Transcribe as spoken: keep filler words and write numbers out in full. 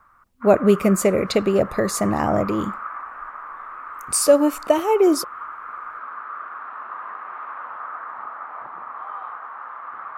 what we consider to be a personality. So if that is